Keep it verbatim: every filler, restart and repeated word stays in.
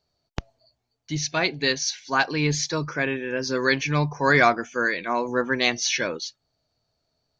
Despite this, Flatley is still credited as original choreographer in all Riverdance shows.